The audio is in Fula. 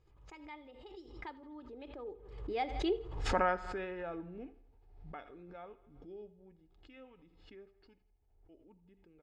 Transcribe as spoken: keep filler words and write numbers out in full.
caggal nde heɗi kabaruji météo yaltin français mum baɗngal goobuji kewɗi certuɗi o udditngal